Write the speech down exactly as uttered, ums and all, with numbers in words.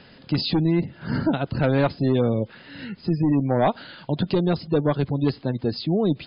questionner à travers ces, euh, ces éléments-là. En tout cas, merci d'avoir répondu à cette invitation. Et puis